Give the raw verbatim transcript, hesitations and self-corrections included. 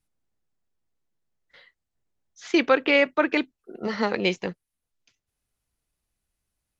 Sí, porque, porque el... Ajá, listo.